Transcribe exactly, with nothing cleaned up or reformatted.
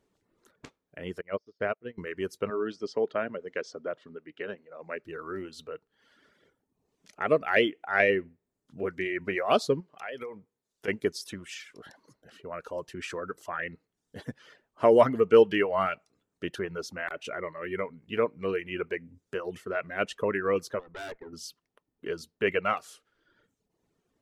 Anything else that's happening? Maybe it's been a ruse this whole time. I think I said that from the beginning. You know, it might be a ruse, but I don't. I I would be be awesome. I don't think it's too. Sh- if you want to call it too short, fine. How long of a build do you want between this match? I don't know. You don't. You don't really need a big build for that match. Cody Rhodes coming back is is big enough.